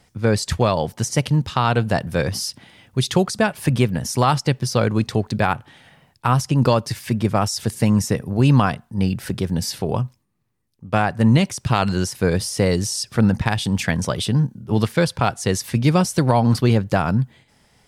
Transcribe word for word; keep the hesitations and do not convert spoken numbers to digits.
verse twelve, the second part of that verse, which talks about forgiveness. Last episode, we talked about asking God to forgive us for things that we might need forgiveness for. But the next part of this verse says, from the Passion Translation, well, the first part says, forgive us the wrongs we have done